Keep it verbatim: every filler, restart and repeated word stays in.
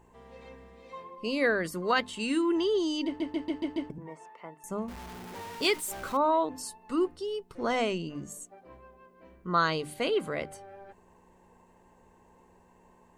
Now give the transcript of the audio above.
Here's what you need, Miss Pencil. It's called Spooky Plays. My favorite